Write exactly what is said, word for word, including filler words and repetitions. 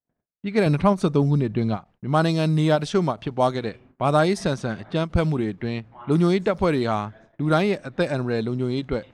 ပြီးခဲ့တဲ့၂၀၁၃ခုနှစ်အတွင်းကမြန်မာနိုင်ငံနေရာတချို့မှာဖြစ်ပွားခဲ့တဲ့ဘာသာရေးဆန်ဆန်အကြမ်းဖက်မှုတွေအတွင်းလုံခြုံရေးတပ်ဖွဲ့တွေဟာလူတိုင်းရဲ့အသက်အန္တရာယ်လုံခြုံရေးအတွက်